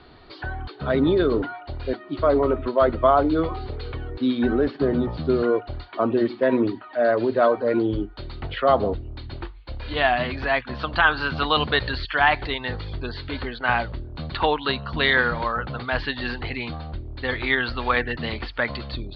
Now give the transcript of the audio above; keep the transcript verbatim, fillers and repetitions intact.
I knew that if I want to provide value, the listener needs to understand me uh, without any trouble. Yeah, exactly. Sometimes it's a little bit distracting if the speaker's not totally clear or the message isn't hitting their ears the way that they expect it to.